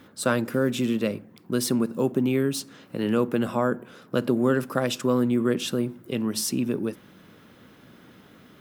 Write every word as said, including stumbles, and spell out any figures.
So I encourage you today, listen with open ears and an open heart. Let the word of Christ dwell in you richly and receive it with